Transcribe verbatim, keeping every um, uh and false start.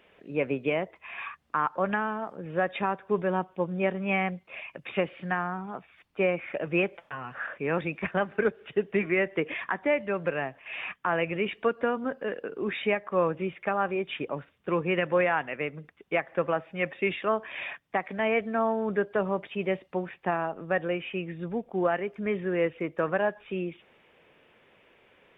je vidět. A ona z začátku byla poměrně přesná v těch větách, jo, říkala prostě ty věty. A to je dobré. Ale když potom uh, už jako získala větší ostruhy, nebo já nevím, jak to vlastně přišlo, tak najednou do toho přijde spousta vedlejších zvuků a rytmizuje si to, vrací